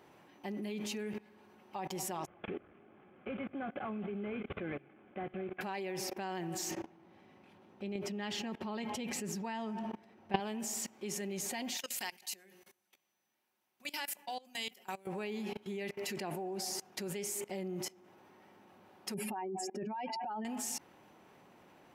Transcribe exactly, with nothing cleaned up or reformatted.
and nature are disastrous. It is not only nature that requires balance. In international politics as well, balance is an essential factor. We have all made our way here to Davos to this end, to find the right balance